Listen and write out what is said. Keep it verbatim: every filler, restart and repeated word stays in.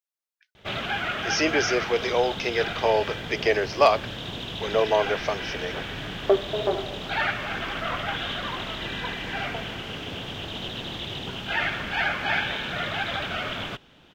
It seemed as if what the old king had called beginner's luck were no longer functioning.